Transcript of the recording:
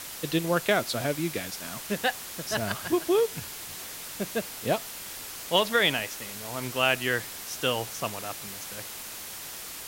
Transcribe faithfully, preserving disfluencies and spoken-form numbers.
it didn't work out, so I have you guys now. So, whoop, whoop. Yep. Well, it's very nice, Daniel. I'm glad you're still somewhat optimistic.